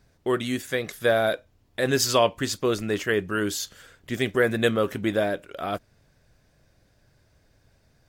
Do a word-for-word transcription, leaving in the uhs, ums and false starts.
Or do you think that, and this is all presupposing they trade Bruce, do you think Brandon Nimmo could be that uh,